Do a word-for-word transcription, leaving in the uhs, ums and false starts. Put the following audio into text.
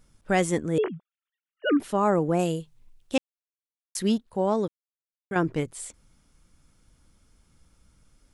Presently, far away, came the sweet call of trumpets.